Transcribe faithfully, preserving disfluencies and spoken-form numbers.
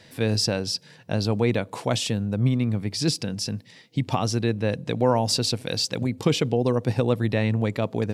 as as a way to question the meaning of existence. And he posited that that we're all Sisyphus, that we push a boulder up a hill every day and wake up with it.